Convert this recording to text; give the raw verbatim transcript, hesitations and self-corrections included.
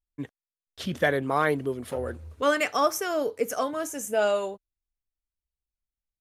keep that in mind moving forward. Well, and it also it's almost as though